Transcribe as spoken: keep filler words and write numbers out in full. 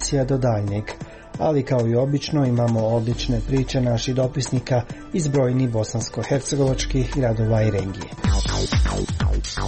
emisija do daljnjeg, ali kao i obično imamo odlične priče naših dopisnika iz brojnih bosansko-hercegovačkih gradova i regije.